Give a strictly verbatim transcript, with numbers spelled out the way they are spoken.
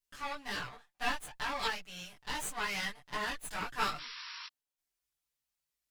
Call now. That's L I B S Y N ads dot com.